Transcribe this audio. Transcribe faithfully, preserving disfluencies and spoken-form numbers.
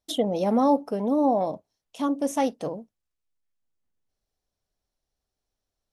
州の山奥のキャンプサイト